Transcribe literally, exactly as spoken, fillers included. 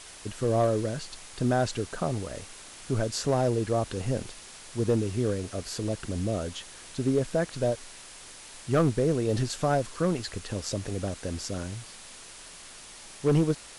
for our arrest to Master Conway, who had slyly dropped a hint, within the hearing of Selectman Mudge, to the effect that young Bailey and his five cronies could tell something about them signs. When he was